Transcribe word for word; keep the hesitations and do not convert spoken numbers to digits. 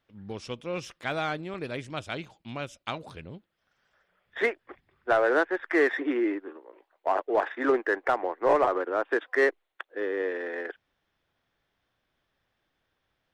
vosotros cada año le dais más, más auge, ¿no? Sí, la verdad es que sí, o, o así lo intentamos, ¿no? La verdad es que... Eh,